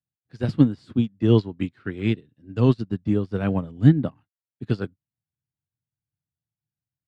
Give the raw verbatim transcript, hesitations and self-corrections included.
'Cause that's when the sweet deals will be created, and those are the deals that I wanna lend on because a